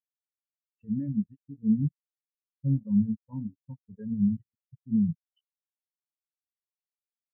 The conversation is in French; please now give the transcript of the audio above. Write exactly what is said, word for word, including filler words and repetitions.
Ces mêmes économistes fondent en même temps le Centre d'analyse économique.